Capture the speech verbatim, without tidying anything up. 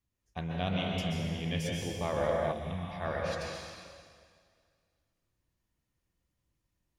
and Nuneaton Municipal Borough are unparished.